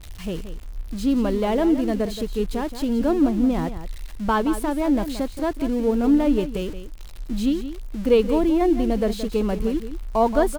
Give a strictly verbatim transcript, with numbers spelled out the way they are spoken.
आहे, जी मल्याळम दिनदर्शिकेच्या चिंगम महिन्यात बाविसाव्या नक्षत्र तिरुवोनमला येते, जी ग्रेगोरियन दिनदर्शिकेमधील ऑगस्ट